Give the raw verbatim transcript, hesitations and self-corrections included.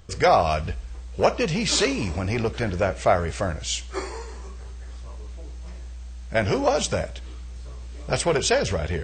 God, what did he see when he looked into that fiery furnace? And who was that? That's what it says right here.